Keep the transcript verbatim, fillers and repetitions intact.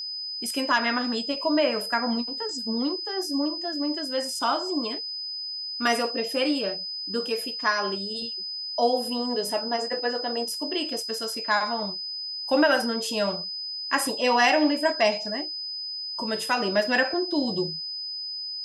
esquentar a minha marmita e comer. Eu ficava muitas, muitas, muitas, muitas vezes sozinha, mas eu preferia do que ficar ali ouvindo, sabe? Mas depois eu também descobri que as pessoas ficavam, como elas não tinham... Assim, eu era um livro aberto, né? Como eu te falei, mas não era com tudo.